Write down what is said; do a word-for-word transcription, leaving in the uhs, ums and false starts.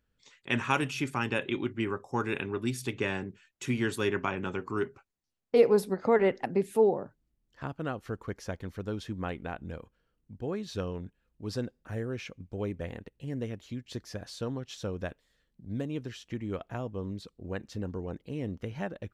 And how did she find out it would be recorded and released again two years later by another group? It was recorded before. Hopping out for a quick second for those who might not know. Boyzone was an Irish boy band, and they had huge success, so much so that many of their studio albums went to number one, and they had a